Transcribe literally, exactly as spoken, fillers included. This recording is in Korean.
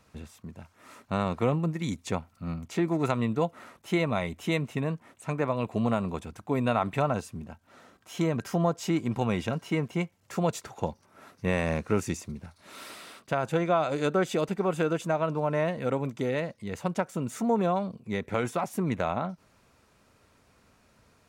하셨습니다. 어, 그런 분들이 있죠. 음, 칠구구삼 님도 티엠아이, 티엠티는 상대방을 고문하는 거죠. 듣고 있는 남편 하셨습니다. 티엠, 투머치 인포메이션, 티엠티, 투머치 토커. 예, 그럴 수 있습니다. 자, 저희가 여덟 시, 어떻게 벌써 여덟 시 나가는 동안에 여러분께 예, 선착순 이십 명 예, 별 쐈습니다.